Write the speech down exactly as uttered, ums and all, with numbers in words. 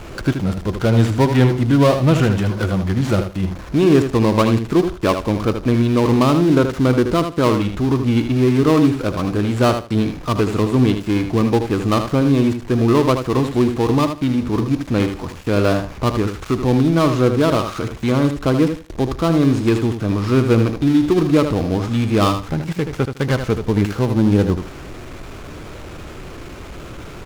Aktywne spotkanie z Bogiem i była narzędziem ewangelizacji. Nie jest to nowa instrukcja z konkretnymi normami, lecz medytacja o liturgii i jej roli w ewangelizacji, aby zrozumieć jej głębokie znaczenie i stymulować rozwój formacji liturgicznej w Kościele. Papież przypomina, że wiara chrześcijańska jest spotkaniem z Jezusem żywym i liturgia to umożliwia. Franciszek przestrzega przed powierzchownym i redukcją.